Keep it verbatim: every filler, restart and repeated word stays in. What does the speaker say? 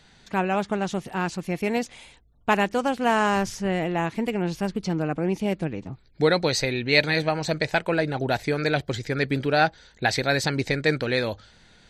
que hablabas con las aso- asociaciones. Para todas las eh, la gente que nos está escuchando en la provincia de Toledo. Bueno, pues el viernes vamos a empezar con la inauguración de la exposición de pintura La Sierra de San Vicente en Toledo.